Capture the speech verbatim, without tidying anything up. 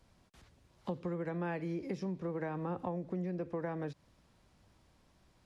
El programari és un programa o un conjunt de programes